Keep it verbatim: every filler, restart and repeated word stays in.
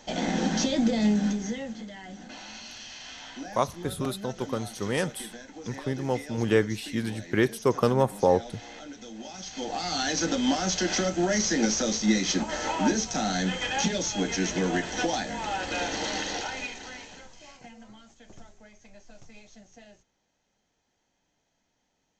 kid didn't deserve to die. Quatro pessoas estão tocando instrumentos, incluindo uma mulher vestida de preto tocando uma flauta. Eyes of the Monster Truck Racing Association. This time, kill switches were required. And the Monster Truck Racing Association says